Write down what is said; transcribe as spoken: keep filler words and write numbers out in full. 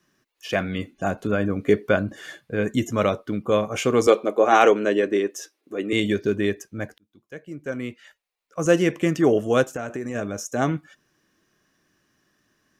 semmi. Tehát tulajdonképpen uh, itt maradtunk a, a sorozatnak a háromnegyedét, vagy négyötödét meg tudtuk tekinteni. Az egyébként jó volt, tehát én élveztem.